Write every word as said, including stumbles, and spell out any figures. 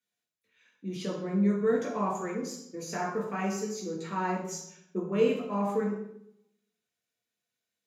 You shall bring your burnt offerings, your sacrifices, your tithes, the wave offering